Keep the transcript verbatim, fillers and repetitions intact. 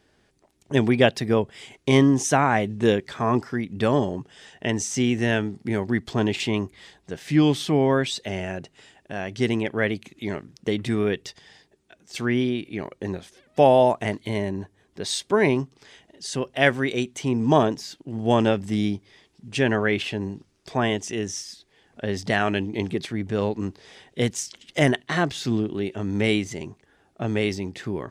And we got to go inside the concrete dome and see them, you know, replenishing the fuel source and uh, getting it ready. You know, they do it three, you know, in the fall and in the spring. So every eighteen months, one of the generation plants is is down and, and gets rebuilt. And it's an absolutely amazing, amazing tour.